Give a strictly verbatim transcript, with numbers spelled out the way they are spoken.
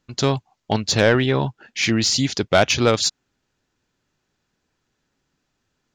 In Toronto, Ontario, she received a Bachelor of